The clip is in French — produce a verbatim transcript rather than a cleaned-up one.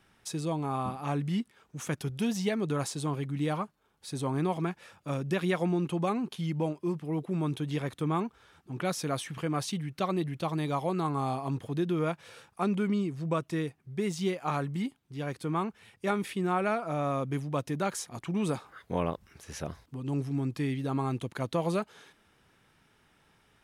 saison à, à Albi. Vous faites deuxième de la saison régulière. Saison énorme. Hein. Euh, derrière Montauban, qui, bon, eux, pour le coup, montent directement. Donc là, c'est la suprématie du Tarn et du Tarn-et-Garonne en, en Pro D deux. Hein. En demi, vous battez Béziers à Albi, directement. Et en finale, euh, ben, vous battez Dax à Toulouse. Voilà, c'est ça. Bon, donc vous montez évidemment en top quatorze.